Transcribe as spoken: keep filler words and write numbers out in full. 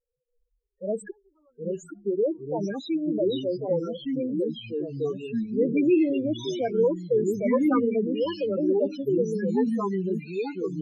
Растерет по нашей небольшой коллекции вещей. Разделили вещи шарлотки из того самого дерева,